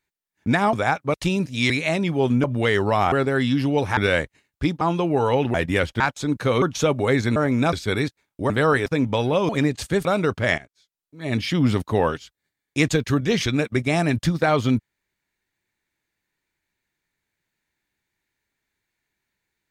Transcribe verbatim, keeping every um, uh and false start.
Now that fourteenth year annual Subway ride where their usual holiday. People on the world ride yesterday and covered subways in varying cities where various things below in its fifth underpants. And shoes, of course. It's a tradition that began in two thousand